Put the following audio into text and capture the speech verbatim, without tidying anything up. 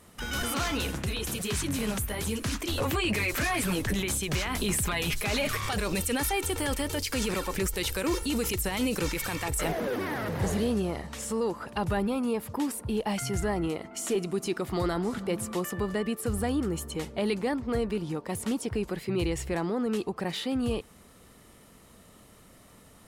Звони двести десять девяносто один и три. Выиграй праздник для себя и своих коллег. Подробности на сайте тэ эл тэ точка европа плюс точка ру и в официальной группе ВКонтакте. Зрение, слух, обоняние, вкус и осязание. Сеть бутиков Mon Amour. Пять способов добиться взаимности. Элегантное белье, косметика и парфюмерия с феромонами, украшения